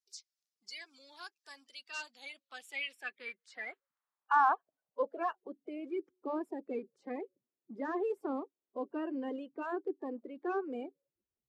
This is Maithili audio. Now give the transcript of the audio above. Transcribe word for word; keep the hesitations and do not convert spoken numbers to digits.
जे मुंहक तंत्रिका धरि पसरि सकैत छै आ ओकरा उत्तेजित कऽ सकैत छै, जाहि सँ ओकर नलिकाक तंत्रिका में